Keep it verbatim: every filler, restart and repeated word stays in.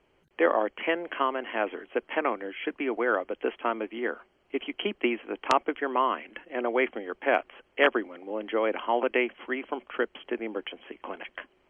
There are ten common hazards that pet owners should be aware of at this time of year. If you keep these at the top of your mind and away from your pets, everyone will enjoy a holiday free from trips to the emergency clinic.